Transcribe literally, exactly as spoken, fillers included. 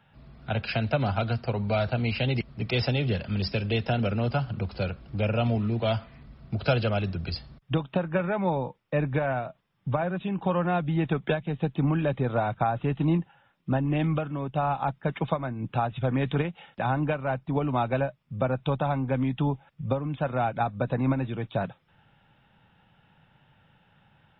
harka shantama haga torbaatamii shanii diqqeessaniif jedha ministeer deetaan barnoota Dr. Garramuu Luuqaa Muktaar Jamaalid dubbise. Dr. Garramoo erga vaayirasiin koronaa biyya Itoophiyaa keessatti mul'ate irraa kaaseetiniin manneen barnootaa akka cufaman taasifamee ture hanga irraatti walumaa gala barattoota hangamiitu barumsa irraa dhaabbatanii mana jiru jechaadha.